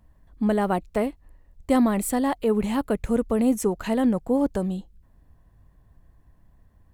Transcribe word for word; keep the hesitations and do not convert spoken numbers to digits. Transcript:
मला वाटतंय त्या माणसाला एवढ्या कठोरपणे जोखायला नको होतं मी.